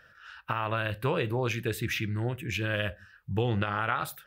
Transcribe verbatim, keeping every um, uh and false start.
Ale to je dôležité si všimnúť, že bol nárast